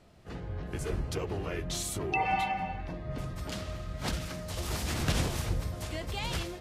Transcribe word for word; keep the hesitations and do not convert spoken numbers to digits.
is a double-edged sword.